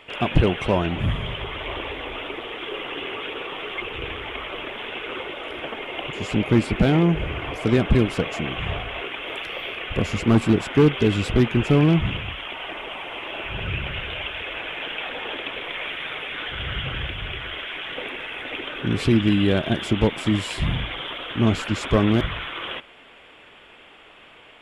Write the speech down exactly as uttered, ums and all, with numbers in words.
uphill climb. Just increase the power for the uphill section. Brushless motor looks good. There's your speed controller. You see the uh, axle boxes nicely sprung there.